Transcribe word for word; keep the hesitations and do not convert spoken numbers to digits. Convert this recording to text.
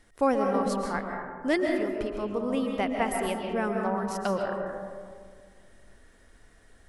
For the most part, Linfield people believed that Bessie had thrown Lawrence over.